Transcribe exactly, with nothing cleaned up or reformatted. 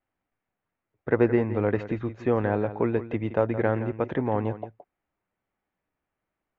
prevedendo la restituzione alla collettività di grandi patrimoni accumulati.